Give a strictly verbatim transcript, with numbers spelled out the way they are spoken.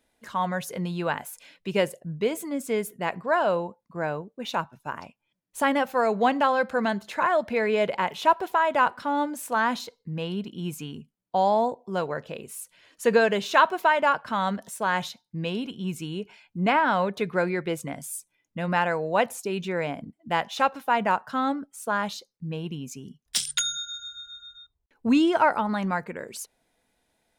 commerce in the U S because businesses that grow, grow with Shopify. Sign up for a one dollar per month trial period at shopify.com slash made easy, all lowercase. So go to shopify.com slash made easy now to grow your business, no matter what stage you're in. That's shopify.com slash made easy. We are online marketers.